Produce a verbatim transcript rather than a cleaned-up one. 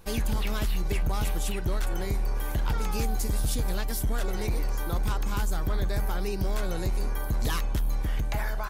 You talking like you big boss, but you a dork, little nigga. I be getting to this chicken like a squirt, little nigga. No Popeyes, I run it up, I need more, little nigga. Yeah. Everybody.